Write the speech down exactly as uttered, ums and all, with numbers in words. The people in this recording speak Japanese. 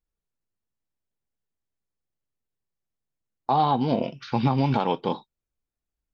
ああ、もう、そんなもんだろうと。